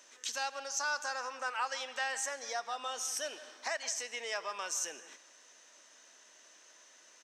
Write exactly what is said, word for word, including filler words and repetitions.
Kitabını sağ tarafımdan alayım dersen yapamazsın. Her istediğini yapamazsın.